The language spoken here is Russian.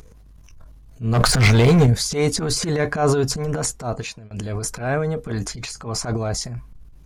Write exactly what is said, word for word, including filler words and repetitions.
Но, к сожалению, все эти усилия оказываются недостаточными для выстраивания политического согласия.